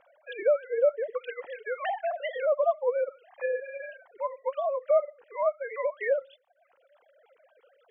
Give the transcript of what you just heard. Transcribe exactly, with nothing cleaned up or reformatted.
para poder eh, bueno, pues adoptar nuevas tecnologías.